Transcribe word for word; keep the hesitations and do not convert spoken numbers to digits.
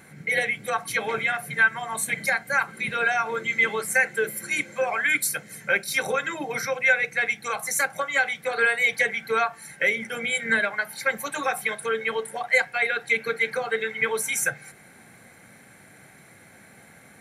Et la victoire qui revient finalement dans ce Qatar Prix Dollar au numéro sept, Freeport Lux, euh, qui renoue aujourd'hui avec la victoire. C'est sa première victoire de l'année et quelle victoire. Et il domine, alors on affichera une photographie entre le numéro trois Air Pilot qui est côté corde et le numéro six